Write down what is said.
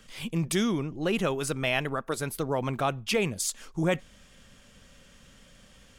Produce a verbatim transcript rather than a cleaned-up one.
In Dune, Leto is a man who represents the Roman god Janus, who had